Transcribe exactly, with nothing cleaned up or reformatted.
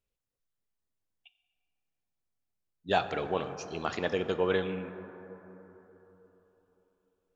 Ya, pero bueno, imagínate que te cobren